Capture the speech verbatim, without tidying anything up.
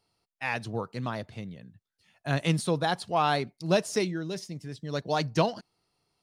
ads work, in my opinion. Uh, and so that's why, let's say you're listening to this and you're like, well, I don't